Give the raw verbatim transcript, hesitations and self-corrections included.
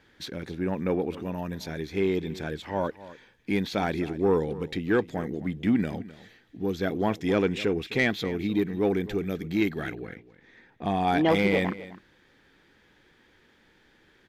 because uh, we don't know what was going on inside his head, inside his heart, inside his world. But to your point, what we do know was that once the Ellen show was canceled, he didn't roll into another gig right away. Uh, no, and